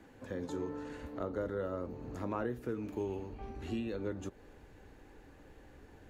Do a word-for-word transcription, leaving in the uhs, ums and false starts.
है जो अगर हमारे फिल्म को भी अगर जो